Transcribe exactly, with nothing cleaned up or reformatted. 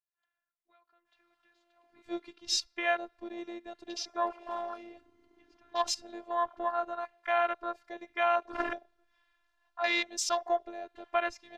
Ver o que que espera por ele aí dentro desse galpão aí. Nossa, levou uma porrada na cara pra ficar ligado. Aí, missão completa. Parece que